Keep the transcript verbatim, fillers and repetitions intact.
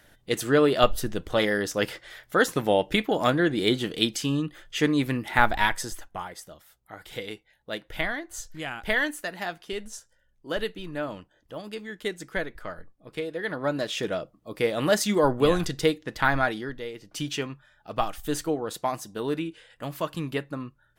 it's really up to the players. Like, first of all, people under the age of eighteen shouldn't even have access to buy stuff, okay? Like, parents, yeah, parents that have kids, let it be known. Don't give your kids a credit card, okay? They're going to run that shit up, okay? Unless you are willing yeah. to take the time out of your day to teach them about fiscal responsibility, don't fucking get them